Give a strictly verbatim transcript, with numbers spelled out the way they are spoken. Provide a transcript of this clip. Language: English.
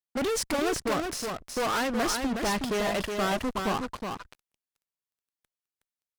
What is God wants? Well, I must well, be I back here at five o'clock.